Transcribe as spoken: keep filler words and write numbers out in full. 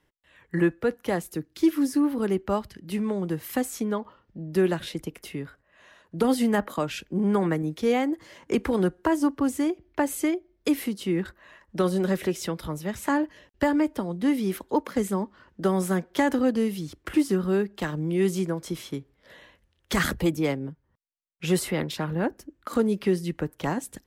le podcast qui vous ouvre les portes du monde fascinant de l'architecture, dans une approche non manichéenne et pour ne pas opposer passé et futur, dans une réflexion transversale permettant de vivre au présent dans un cadre de vie plus heureux car mieux identifié. Carpe diem. Je suis Anne-Charlotte, chroniqueuse du podcast